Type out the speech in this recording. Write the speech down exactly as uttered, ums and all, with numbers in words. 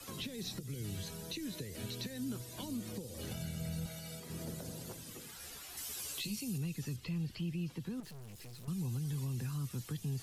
Chase the Blues, Tuesday at ten on four. Chasing the makers of Thames T V's The Bill Tonight is one woman who, on behalf of Britain's